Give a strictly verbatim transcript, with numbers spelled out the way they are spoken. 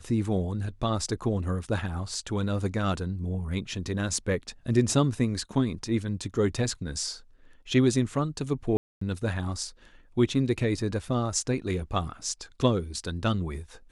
Vaughan had passed a corner of the house to another garden, more ancient in aspect, and in some things quaint even to grotesqueness. She was in front of a portion of the house which indicated a far statelier past, closed and done with.